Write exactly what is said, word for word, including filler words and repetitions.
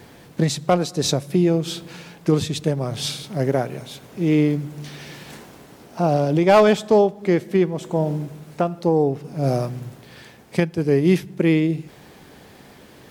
principales desafíos de los sistemas agrarios. Y uh, ligado a esto que fuimos con tanto um, gente de I F P R I,